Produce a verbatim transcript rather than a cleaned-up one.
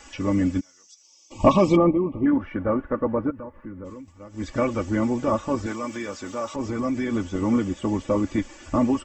ჩება მიმდინარეობს. ახალ ზელანდიურ დღიურში დავით კაკაბაძე დათვლიდა, რომ რაგბის გარდა გვიამბობდა ახალ ზელანდიაზე და ახალ ზელანდიელებზე, რომლებიც როგორც დავითი ამბობს